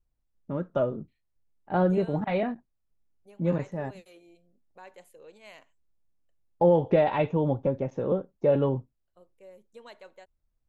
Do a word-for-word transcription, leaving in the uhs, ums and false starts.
Nối từ. Ờ, nghe cũng Nhưng hay á. nhưng mà Nhưng mà ai thua sao? thì bao trà sữa nha. Ok, ai thua một chầu trà sữa chơi luôn. Ok, nhưng mà chồng trà